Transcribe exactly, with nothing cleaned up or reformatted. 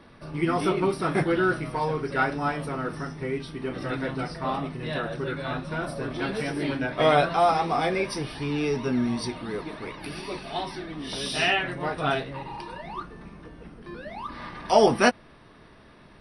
You can also post on Twitter if you follow the guidelines on our front page, speed demos archive dot com. You can enter our Twitter contest and have a chance to win that. Alright, um, I need to hear the music real quick. Everybody. Oh, that.